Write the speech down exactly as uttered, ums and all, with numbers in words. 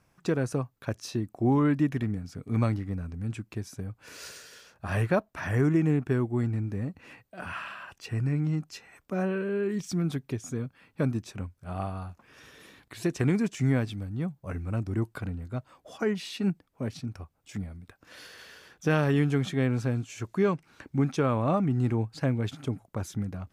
적절해서 같이 골디 들으면서 음악 얘기 나누면 좋겠어요. 아이가 바이올린을 배우고 있는데 아, 재능이 제발 있으면 좋겠어요. 현디처럼. 아, 글쎄 재능도 중요하지만요. 얼마나 노력하느냐가 훨씬 훨씬 더 중요합니다. 자, 이윤정 씨가 이런 사연 주셨고요. 문자와 미니로 사연과 신청곡 받습니다.